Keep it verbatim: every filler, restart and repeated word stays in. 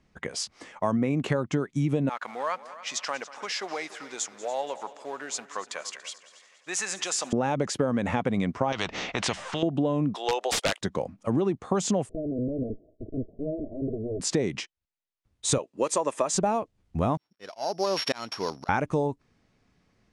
Our main character, Eva Nakamura, she's trying to push her way through this wall of reporters and protesters. This isn't just some lab experiment happening in private, it's a full-blown global spectacle, a really personal family moment on the world stage. So, what's all the fuss about? Well, it all boils down to a radical